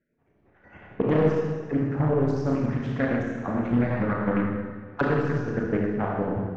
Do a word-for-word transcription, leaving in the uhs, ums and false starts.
Yes, impose some constraints on humanity. Others is a big problem.